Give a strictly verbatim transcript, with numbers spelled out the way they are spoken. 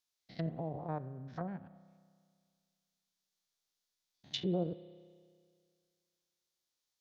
and all of them.